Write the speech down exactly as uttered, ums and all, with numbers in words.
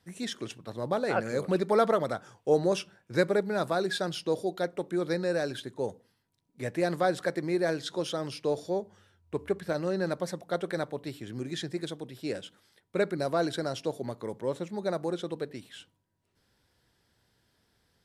Δεν έχει εύκολο πρωτάθλημα. Μπάλα είναι. Άκρος. Έχουμε δει πολλά πράγματα. Όμως δεν πρέπει να βάλεις σαν στόχο κάτι το οποίο δεν είναι ρεαλιστικό. Γιατί αν βάλεις κάτι μη ρεαλιστικό σαν στόχο, το πιο πιθανό είναι να πας από κάτω και να αποτύχεις. Δημιουργεί συνθήκες αποτυχίας. Πρέπει να βάλεις έναν στόχο μακροπρόθεσμο για να μπορείς να το πετύχεις.